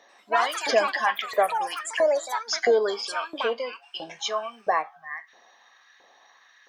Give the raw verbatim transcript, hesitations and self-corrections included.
Wellington Country Club School is located in John Batman.